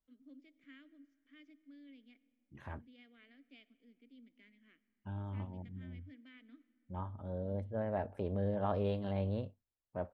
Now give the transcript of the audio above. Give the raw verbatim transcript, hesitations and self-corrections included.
พรมเช็ดเท้าพรมผ้าเช็ดมืออะไรเงี้ยครับทำ ดี ไอ วาย แล้วแจกคนอื่นก็ดีเหมือนกันค่ะอ๋อสร้างมิตรภาพให้เพื่อนบ้านเนาะเนาะเออด้วยแบบฝีมือเราเองอะไรอย่างนี้แบบ